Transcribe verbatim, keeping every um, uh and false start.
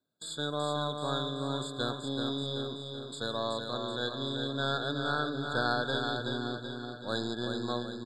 صراط المستقيم صراط الذين أنعمت عليهم غير المغضوب